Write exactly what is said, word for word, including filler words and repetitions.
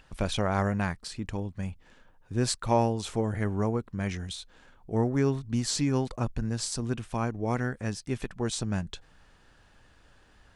Professor Aronnax, he told me, this calls for heroic measures, or we'll be sealed up in this solidified water as if it were cement.